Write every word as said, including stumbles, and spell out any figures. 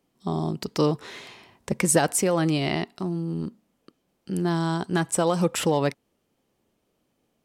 toto také zacielenie na, na celého človeka.